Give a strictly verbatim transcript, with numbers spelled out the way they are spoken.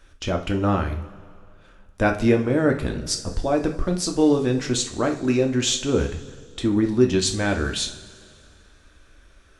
Chapter nine. That the Americans apply the principle of interest rightly understood to religious matters.